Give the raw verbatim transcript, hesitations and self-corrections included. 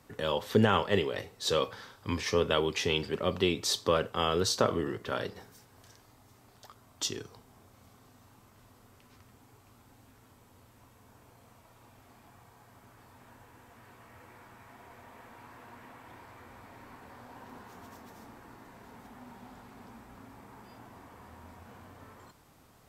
L for now anyway. So I'm sure that will change with updates, but uh, let's start with Riptide two.